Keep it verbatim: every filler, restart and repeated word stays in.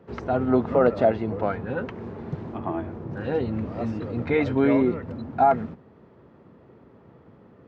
Start to look for a charging point, huh? Uh-huh, yeah. Yeah, in, in, in case we are